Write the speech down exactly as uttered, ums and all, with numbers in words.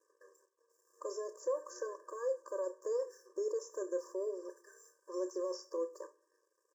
Казачок Шинкай карате четыреста дефо в Владивостоке.